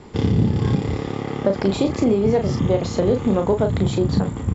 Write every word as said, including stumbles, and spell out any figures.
подключить телевизор. Сбер салют не могу подключиться.